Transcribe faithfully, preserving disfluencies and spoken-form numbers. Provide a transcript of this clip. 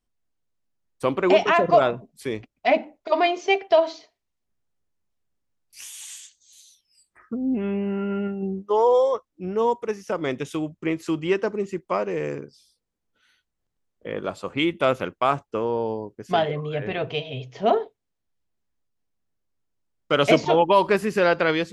Son preguntas eh, ah, cerradas. Sí. Eh, ¿Como insectos? No, no precisamente. Su, su dieta principal es eh, las hojitas, el pasto. Qué sé Madre yo, mía, eh. ¿pero qué es esto? Pero supongo Eso... que si se le atraviesa